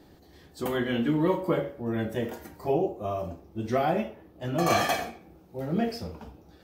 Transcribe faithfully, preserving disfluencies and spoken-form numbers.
So what we're going to do real quick, we're going to take cold, um, the dry and the wet, we're going to mix them.